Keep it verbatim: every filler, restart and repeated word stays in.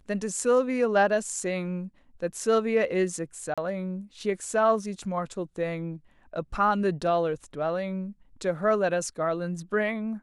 Then to Sylvia let us sing, that Sylvia is excelling. She excels each mortal thing, upon the dull earth dwelling. To her let us garlands bring.